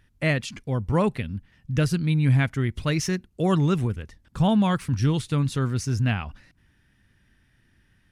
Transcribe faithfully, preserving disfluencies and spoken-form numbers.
etched, or broken doesn't mean you have to replace it or live with it. Call Mark from Jewel Stone Services now.